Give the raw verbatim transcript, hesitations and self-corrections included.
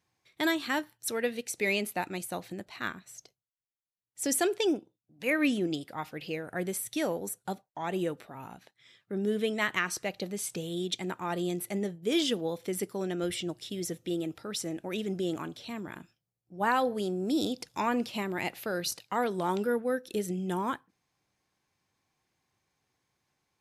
And I have sort of experienced that myself in the past. So something very unique offered here are the skills of audioprov, removing that aspect of the stage and the audience and the visual, physical, and emotional cues of being in person or even being on camera. While we meet on camera at first, our longer work is not